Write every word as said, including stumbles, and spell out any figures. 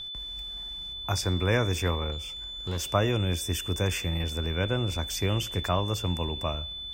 Assemblea de joves: l'espai on es discuteixen i es deliberen les accions que cal desenvolupar.